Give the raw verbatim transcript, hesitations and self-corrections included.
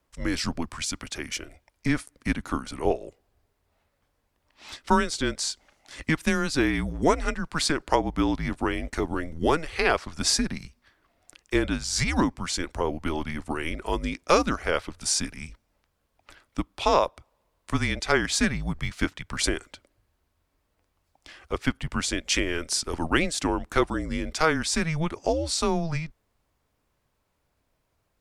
measurable precipitation, if it occurs at all. For instance, if there is a one hundred percent probability of rain covering one half of the city, and a zero percent probability of rain on the other half of the city, the pop for the entire city would be fifty percent. A fifty percent chance of a rainstorm covering the entire city would also lead